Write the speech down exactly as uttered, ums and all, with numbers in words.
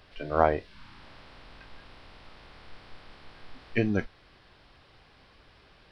and right. In the